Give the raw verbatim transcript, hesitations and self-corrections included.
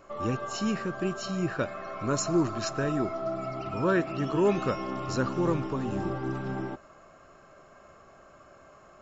Я тихо-притихо на службе стою, бывает негромко за хором пою.